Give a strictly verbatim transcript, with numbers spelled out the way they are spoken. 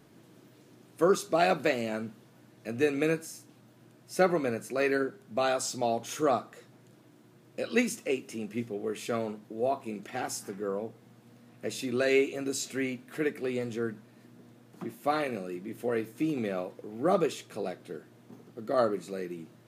first by a van, and then minutes, several minutes later by a small truck. At least eighteen people were shown walking past the girl as she lay in the street, critically injured, finally before a female rubbish collector, a garbage lady,